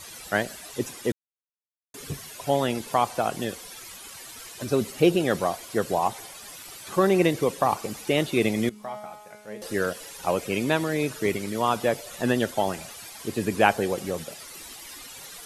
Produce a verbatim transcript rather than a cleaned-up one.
right? It's, it's calling proc.new. And so it's taking your, bro your block, turning it into a proc, instantiating a new proc object, right? So you're allocating memory, creating a new object, and then you're calling it, which is exactly what yield does.